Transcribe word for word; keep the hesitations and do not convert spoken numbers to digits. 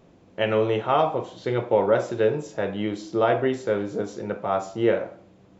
and only half of Singapore residents had used library services in the past year